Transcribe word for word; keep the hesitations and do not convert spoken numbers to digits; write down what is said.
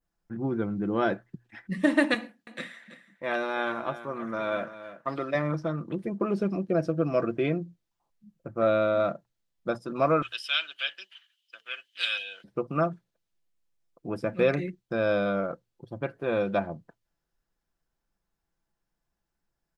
الجوزة من دلوقتي. يعني أنا أصلا آه، الحمد لله، يعني مثلا ممكن كل صيف ممكن أسافر مرتين. ف بس المرة السنة اللي فاتت سافرت آه، سخنة، وسافرت اوكي. آه، وسافرت آه، دهب.